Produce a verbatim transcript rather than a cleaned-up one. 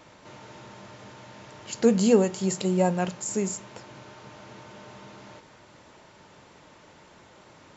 что делать если я нарцист